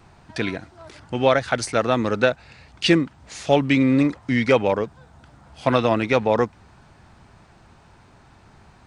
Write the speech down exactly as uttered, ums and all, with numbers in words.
aytilgan. Muborak hadislardan birida kim folbinning uyiga borib, xonadoniga borib